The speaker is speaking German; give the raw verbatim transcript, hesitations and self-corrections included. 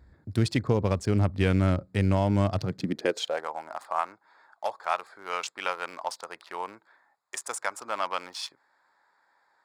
Durch die Kooperation habt ihr eine enorme Attraktivitätssteigerung erfahren, auch gerade für Spielerinnen aus der Region. Ist das Ganze dann aber nicht